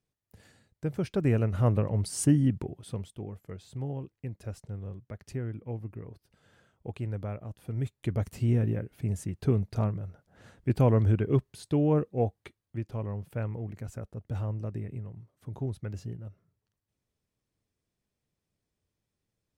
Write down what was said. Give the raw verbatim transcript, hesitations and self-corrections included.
Den första delen handlar om SIBO som står för Small Intestinal Bacterial Overgrowth och innebär att för mycket bakterier finns i tunntarmen. Vi talar om hur det uppstår och vi talar om fem olika sätt att behandla det inom funktionsmedicinen.